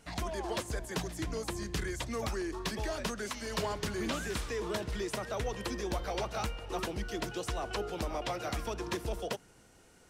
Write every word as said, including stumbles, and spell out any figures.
Who the boss setting, but he no see trace, no way. The gang no they stay one place. We know they stay one place. After what we do they waka waka. Now from U K we just slap up on my banga before they, they fall for.